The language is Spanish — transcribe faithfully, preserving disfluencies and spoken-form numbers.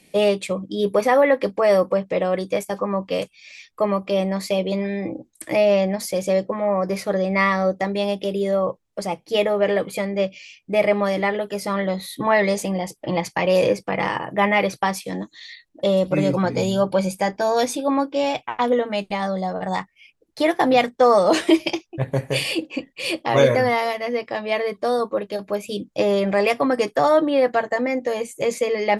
he hecho y pues hago lo que puedo, pues, pero ahorita está como que, como que, no sé, bien, eh, no sé, se ve como desordenado. También he querido, o sea, quiero ver la opción de, de remodelar lo que son los muebles en las, en las paredes para ganar espacio, ¿no? Eh, porque Sí, como te sí. digo, pues está todo así como que aglomerado, la verdad. Quiero cambiar todo. Ahorita me Bueno, da ganas de cambiar de todo porque pues sí, eh, en realidad como que todo mi departamento es, es el- la